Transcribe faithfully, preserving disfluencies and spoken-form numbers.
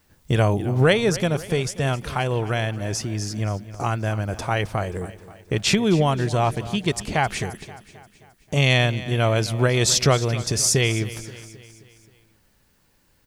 You know, you know Rey is going to face down Kylo Ren as he's, you know, on them in a TIE fighter. And Chewie wanders off and he gets captured. And, you know, as Rey is struggling to save